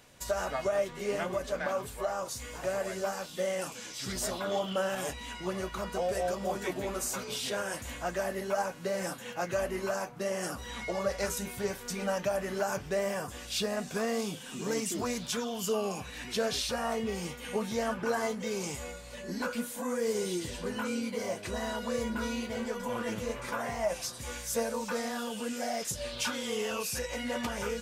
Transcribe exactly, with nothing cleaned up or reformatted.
Stop right there and watch your mouth flouse. Got it locked down. Streets are on mine. When you come to pick them on, you wanna see it shine. I got it locked down. I got it locked down. On the S C fifteen, I got it locked down. Champagne, laced with jewels on. Just shining. Oh yeah, I'm blinded. Looking fresh, believe that. Climb with me, then you're gonna get claps. Settle down, relax, chill. Sitting in my head.